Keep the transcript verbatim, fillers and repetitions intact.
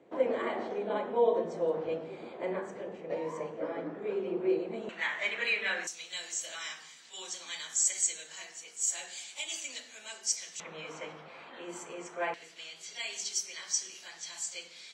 Thing that I actually like more than talking, and that's country music, and I really, really mean that. Anybody who knows me knows that I am borderline obsessive about it, so anything that promotes country music is, is great with me, and today has just been absolutely fantastic.